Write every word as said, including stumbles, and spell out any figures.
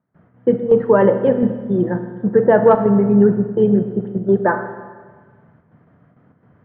C'est une étoile éruptive qui peut avoir une luminosité multipliée par